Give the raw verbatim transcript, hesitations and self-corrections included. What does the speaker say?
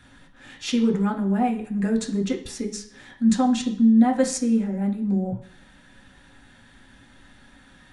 She would run away and go to the gypsies, and Tom should never see her any more.